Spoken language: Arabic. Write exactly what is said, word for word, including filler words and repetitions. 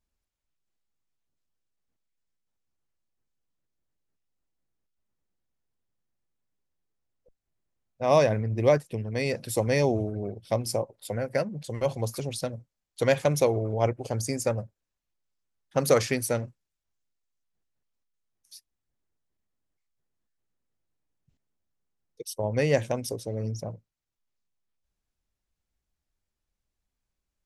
اه يعني من دلوقتي تمنمية تسعمية وخمسة تسعمية كام تسعمية وخمستاشر سنة، تسعمية وخمسة وخمسين سنة، خمسة وعشرين سنة. تسعمية وخمسة وسبعين سنة.